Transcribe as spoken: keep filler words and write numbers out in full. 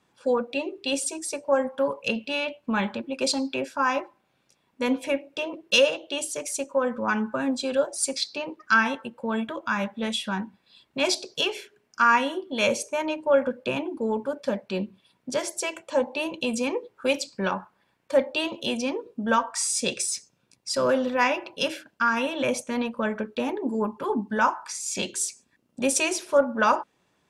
fourteen, T six equal to eighty-eight multiplication T five. Then fifteen, A T six equal to one point zero, sixteen I equal to I plus one. Next, if I less than equal to ten, go to thirteen. Just check thirteen is in which block? thirteen is in block six. So we'll write if I less than equal to ten, go to block six. This is for block